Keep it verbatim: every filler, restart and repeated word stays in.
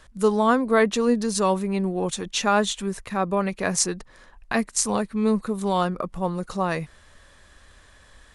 The lime, gradually dissolving in water charged with carbonic acid, acts like milk of lime upon the clay.